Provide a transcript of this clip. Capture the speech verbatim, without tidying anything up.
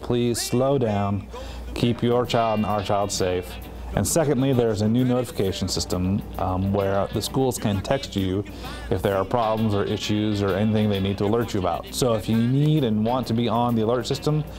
Please slow down, keep your child and our child safe. And secondly, there's a new notification system um, where the schools can text you if there are problems or issues or anything they need to alert you about. So if you need and want to be on the alert system,